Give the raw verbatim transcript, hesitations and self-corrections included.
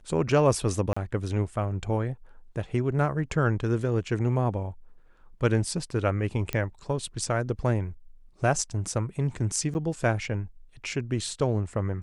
So jealous was the black of his new-found toy that he would not return to the village of Numabo, but insisted on making camp close beside the plane, lest in some inconceivable fashion it should be stolen from him.